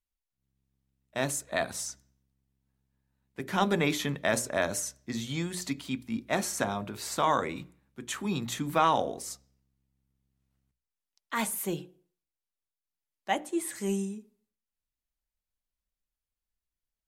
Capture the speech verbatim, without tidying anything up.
S S. The combination S S is used to keep the S sound of sorry between two vowels. Assez. Pâtisserie.